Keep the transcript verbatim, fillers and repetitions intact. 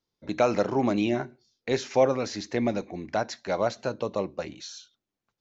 La capital de Romania és fora del sistema de comtats que abasta tot el país.